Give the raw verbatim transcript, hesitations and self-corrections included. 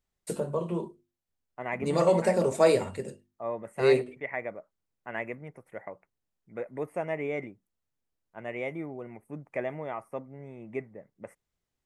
بس كان برضو انا عاجبني نيمار فيه اول ما كان حاجه. رفيع كده. اه بس انا عاجبني ايه. فيه حاجه بقى. انا عاجبني تصريحاته. ب- بص انا ريالي. انا ريالي والمفروض كلامه يعصبني جدا، بس